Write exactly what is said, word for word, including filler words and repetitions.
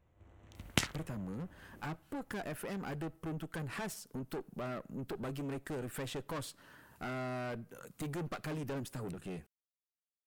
Pertama, apakah F M ada peruntukan khas untuk uh, untuk bagi mereka refresher course uh, tiga empat kali dalam setahun? Okey.